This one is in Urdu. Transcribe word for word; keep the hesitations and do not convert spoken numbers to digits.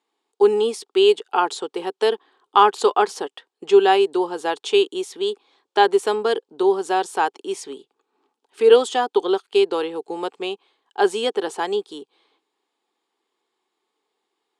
انیس پیج آٹھ سو تہتر آٹھ سو اڑسٹھ جولائی دو ہزار چھ عیسوی تا دسمبر دو ہزار سات عیسوی فیروز شاہ تغلق کے دور حکومت میں اذیت رسانی کی